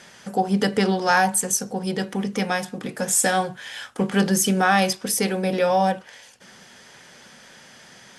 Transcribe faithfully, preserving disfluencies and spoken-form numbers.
corrida pelo Lattes, essa corrida por ter mais publicação, por produzir mais, por ser o melhor.